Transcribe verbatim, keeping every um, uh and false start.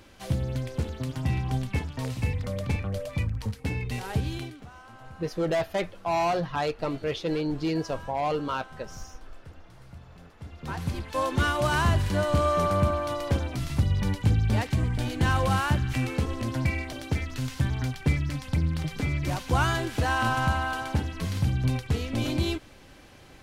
This would affect all high compression engines of all marques.